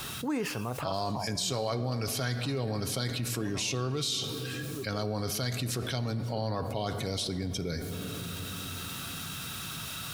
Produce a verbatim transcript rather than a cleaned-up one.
为什么他好？ Um, and so I want to thank you. I want to thank you for your service, and I want to thank you for coming on our podcast again today.